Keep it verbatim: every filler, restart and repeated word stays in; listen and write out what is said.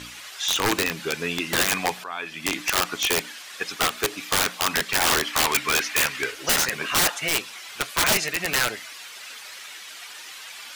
So damn good. And then you get your animal fries, you get your chocolate shake. It's about fifty-five hundred calories probably, but it's damn good. Listen, hot take. The fries at In-N-Out are